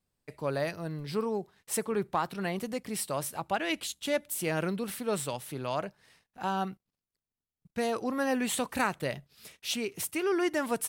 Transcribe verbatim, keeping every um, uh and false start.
secole, în jurul secolului patru înainte de Hristos, apare o excepție în rândul filozofilor uh, pe urmele lui Socrate. Și stilul lui de învățare